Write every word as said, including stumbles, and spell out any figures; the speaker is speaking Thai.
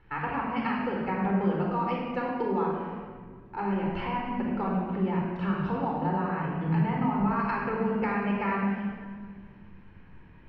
อ่ะก็ทำให้อ่ะเกิดการระเบิดแล้วก็ไอ้เจ้าตัวอะไรอะแท่นปฏิกรณ์นิวเคลียร์เขาหลอมละลายอ่ะแน่นอนว่าอ่ะกระบวนการในการ